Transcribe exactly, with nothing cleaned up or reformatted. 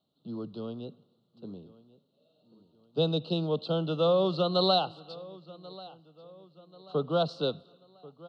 You are doing it to me. Then the king will turn to those on the left. Progressive.